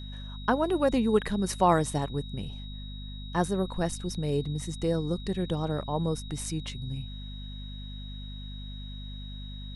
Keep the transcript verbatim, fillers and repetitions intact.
I wonder whether you would come as far as that with me." As the request was made, Missus Dale looked at her daughter almost beseechingly.